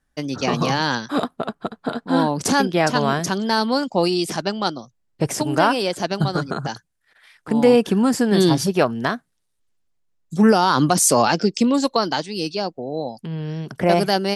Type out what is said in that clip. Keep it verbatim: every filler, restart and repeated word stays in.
얘기 아니야. 어, 참, 장, 신기하구만. 장남은 거의 사백만 원. 백수인가? 통장에 얘 사백만 원 있다. 어, 근데 김문수는 음, 자식이 없나? 몰라, 안 봤어. 아, 그 김문수 건 나중에 얘기하고. 음, 자, 그 그래. 다음에